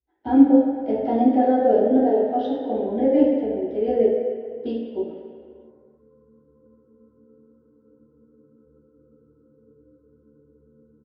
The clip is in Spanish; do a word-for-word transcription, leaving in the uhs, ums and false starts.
Ambos están enterrados en una de las fosas comunes del cementerio de Pittsburgh.